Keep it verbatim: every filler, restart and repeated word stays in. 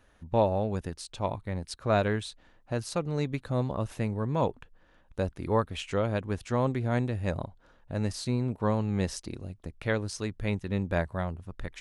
Ball, with its talk and its clatters, had suddenly become a thing remote, that the orchestra had withdrawn behind a hill, and the scene grown misty like the carelessly painted-in background of a picture.